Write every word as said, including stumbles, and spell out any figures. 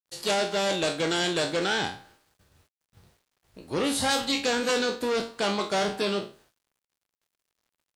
ਤਾਂ ਲੱਗਣਾ ਲੱਗਣਾ। ਗੁਰੂ ਸਾਹਿਬ ਜੀ ਕਹਿੰਦੇ ਨੇ ਤੂੰ ਇੱਕ ਕੰਮ ਕਰ, ਤੈਨੂੰ